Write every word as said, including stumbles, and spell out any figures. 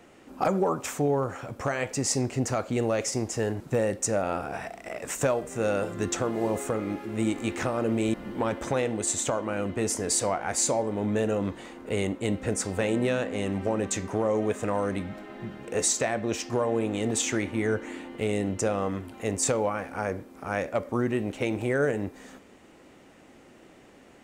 I worked for a practice in Kentucky, in Lexington, that uh, felt the, the turmoil from the economy. My plan was to start my own business, so I, I saw the momentum in, in Pennsylvania and wanted to grow with an already established growing industry here. And, um, and so I, I, I uprooted and came here, and